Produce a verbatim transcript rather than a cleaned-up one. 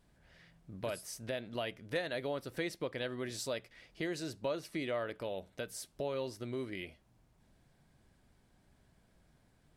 But it's, then, like, then I go onto Facebook and everybody's just like, here's this BuzzFeed article that spoils the movie.